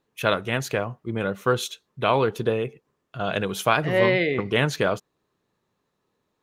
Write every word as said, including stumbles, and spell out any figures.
Shout out Ganscow. We made our first dollar today, uh, and it was five hey. of them from Ganscow.